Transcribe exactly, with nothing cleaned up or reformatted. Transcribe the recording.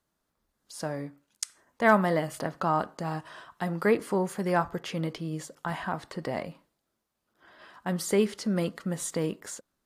So they're on my list. I've got, uh, I'm grateful for the opportunities I have today. I'm safe to make mistakes